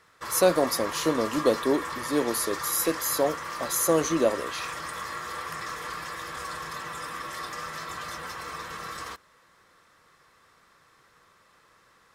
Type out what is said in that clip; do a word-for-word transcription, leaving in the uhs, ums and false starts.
cinquante-cinq chemin du Bateau, zéro sept, sept cents à Saint-Just-d'Ardèche.